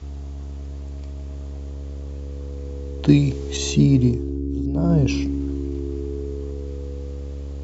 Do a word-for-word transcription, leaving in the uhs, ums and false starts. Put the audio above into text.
ты сири знаешь